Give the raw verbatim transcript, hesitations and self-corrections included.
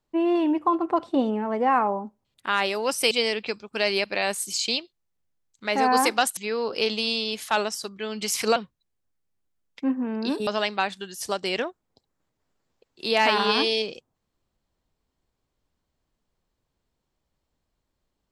Ih, me conta um pouquinho, é legal? Ah, eu gostei do gênero que eu procuraria pra assistir, mas eu gostei Tá. bastante, viu? Ele fala sobre um desfilador e Uhum. lá embaixo do desfiladeiro. E Tá. aí